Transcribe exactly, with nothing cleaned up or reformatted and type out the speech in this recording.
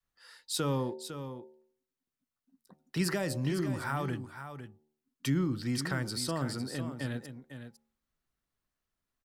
So, so these guys knew these guys how knew to how to do these do kinds of these songs, kinds and, of songs and, and, and, and, and it's